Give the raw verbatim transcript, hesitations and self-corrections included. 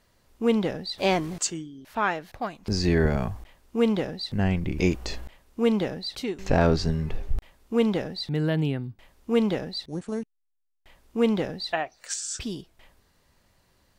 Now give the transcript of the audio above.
Windows N T five point zero, Windows ninety-eight, Windows two thousand, Windows Millennium, Windows Whiffler, Windows X P.